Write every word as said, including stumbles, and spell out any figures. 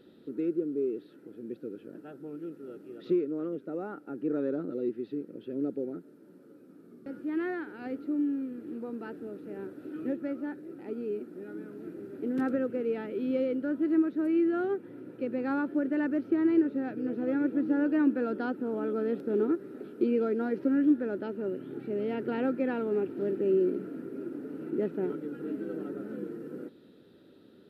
sortit i hem vist, doncs hem vist tot això. Estàs molt lluny tu d'aquí? Sí, no, no, estava aquí darrere de l'edifici, o sigui, una poma. Persiana ha hecho un bombazo, o sea, nos pesa allí, en una peluquería. Y entonces hemos oído que pegaba fuerte la persiana y nos, nos habíamos pensado que era un pelotazo o algo de esto, ¿no? Y digo, no, esto no es un pelotazo, se veía claro que era algo más fuerte y ya está.